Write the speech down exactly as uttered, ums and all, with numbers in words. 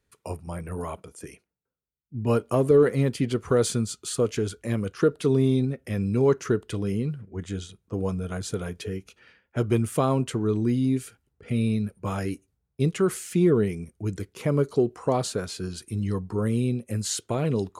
of my neuropathy. But other antidepressants such as amitriptyline and nortriptyline, which is the one that I said I take, have been found to relieve pain by interfering with the chemical processes in your brain and spinal